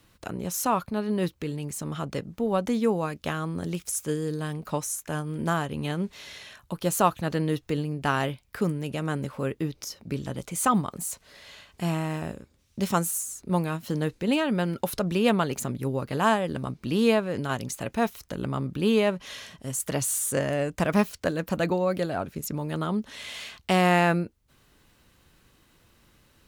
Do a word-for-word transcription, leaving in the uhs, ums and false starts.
Jag saknade en utbildning som hade både yogan, livsstilen, kosten, näringen. Och jag saknade en utbildning där kunniga människor utbildade tillsammans. Eh, det fanns många fina utbildningar, men ofta blev man liksom yogalärare eller man blev näringsterapeut eller man blev stressterapeut eller pedagog eller ja, det finns ju många namn. Eh,